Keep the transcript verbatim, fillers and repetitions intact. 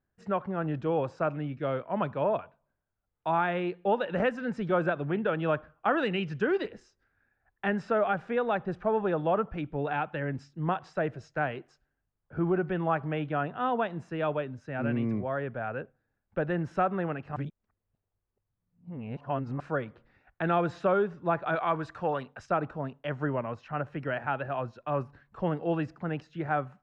it's knocking on your door, suddenly you go, oh my God, I, all the, the hesitancy goes out the window and you're like, I really need to do this. And so I feel like there's probably a lot of people out there in much safer states who would have been like me going, oh, I'll wait and see, I'll wait and see, I don't mm. need to worry about it. But then suddenly when it comes to cons and freak, and I was so, like, I, I was calling, I started calling everyone. I was trying to figure out how the hell, I was, I was calling all these clinics. Do you have